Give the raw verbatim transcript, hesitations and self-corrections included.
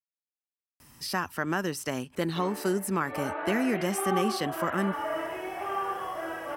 Shop for Mother's Day, then Whole Foods Market. They're your destination for un...